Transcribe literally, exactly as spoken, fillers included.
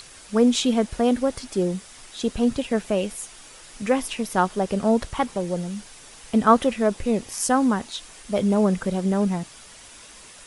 When she had planned what to do, she painted her face, dressed herself like an old peddler woman, and altered her appearance so much that no one could have known her.